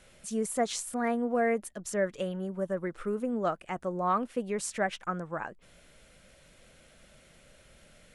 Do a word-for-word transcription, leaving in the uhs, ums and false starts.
"Use such slang words," observed Amy with a reproving look at the long figure stretched on the rug.